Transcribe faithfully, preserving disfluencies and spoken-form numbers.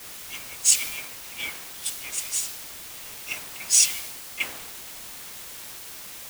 iniciaron largos meses de opresión.